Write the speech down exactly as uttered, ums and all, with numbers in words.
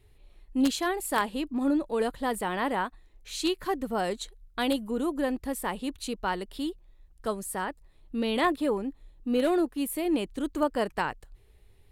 निशाण साहिब म्हणून ओळखला जाणारा शीख ध्वज आणि गुरु ग्रंथ साहिबची पालखी कंसात मेणा घेऊन मिरवणुकीचे नेतृत्व करतात.